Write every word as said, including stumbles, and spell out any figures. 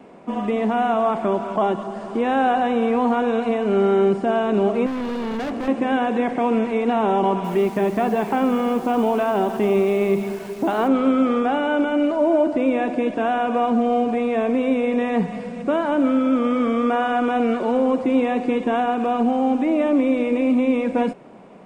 بها وحقت يا أيها الإنسان إنك كادح إلى ربك كدحا فملاقيه فأما من أوتي كتابه بيمينه فأما من أوتي كتابه بيمينه